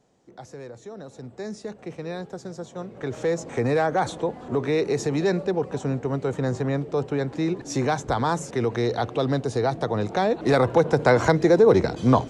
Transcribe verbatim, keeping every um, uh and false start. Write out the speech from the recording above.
Aseveraciones o sentencias que generan esta sensación que el F E S genera gasto, lo que es evidente porque es un instrumento de financiamiento estudiantil, si gasta más que lo que actualmente se gasta con el C A E, y la respuesta es tajante y categórica, no.